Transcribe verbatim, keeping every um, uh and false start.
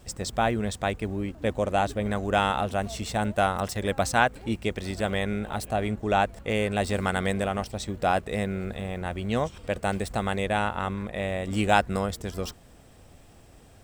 Aquest espai, un espai que vull recordar es va inaugurar als anys seixanta al segle passat i que precisament està vinculat en l'agermanament de la nostra ciutat en, en Avinyó. Per tant, d'esta manera hem eh, lligat no, aquests dos